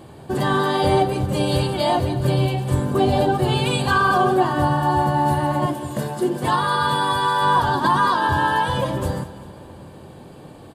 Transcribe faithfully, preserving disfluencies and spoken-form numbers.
Not everything, everything will be alright tonight.